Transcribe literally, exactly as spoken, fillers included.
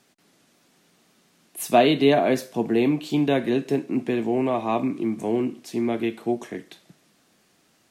Zwei der als Problemkinder geltenden Bewohner haben im Wohnzimmer gekokelt.